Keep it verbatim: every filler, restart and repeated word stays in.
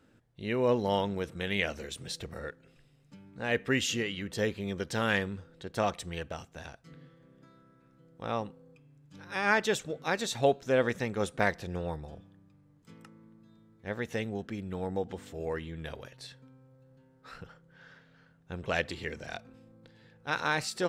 You along with many others, Mister Burt. I appreciate you taking the time to talk to me about that. Well, I just, I just hope that everything goes back to normal. Everything will be normal before you know it. I'm glad to hear that. I, I still